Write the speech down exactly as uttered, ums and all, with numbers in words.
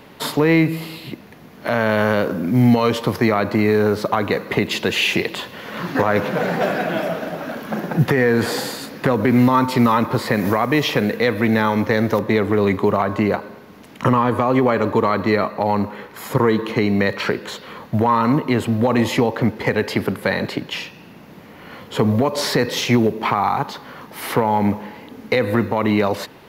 Honestly, uh, most of the ideas I get pitched as shit. Like, there's, there'll be ninety-nine percent rubbish, and every now and then there'll be a really good idea. And I evaluate a good idea on three key metrics. One is, what is your competitive advantage? So what sets you apart from everybody else?